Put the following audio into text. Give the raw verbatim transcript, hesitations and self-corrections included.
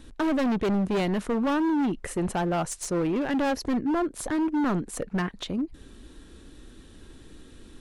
I've only been in Vienna for one week since I last saw you, and I've spent months and months at Matching.